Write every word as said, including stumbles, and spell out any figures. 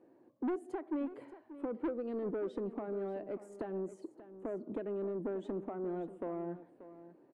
This technique for proving an inversion formula extends for getting an inversion formula for